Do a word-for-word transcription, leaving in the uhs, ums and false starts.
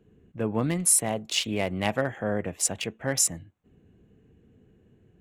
The woman said she had never heard of such a person.